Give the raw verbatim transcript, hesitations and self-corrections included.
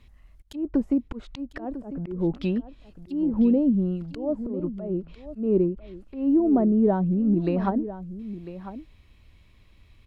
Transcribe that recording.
ਕੀ ਤੁਸੀਂ ਪੁਸ਼ਟੀ ਕਰ ਸਕਦੇ ਹੋ ਕਿ ਕੀ ਹੁਣੇ ਹੀ ਦੋ ਸੌ ਰੁਪਏ ਮੇਰੇ ਪੇਯੂ ਮਨੀ ਰਾਹੀਂ ਮਿਲੇ ਹਨ?